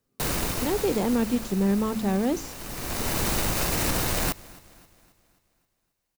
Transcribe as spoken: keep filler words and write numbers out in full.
Can I take the M R T to Marymount Terrace?